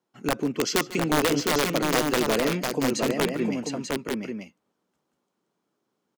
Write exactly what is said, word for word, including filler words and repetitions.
La puntuació obtinguda en cada apartat del barem començant pel primer.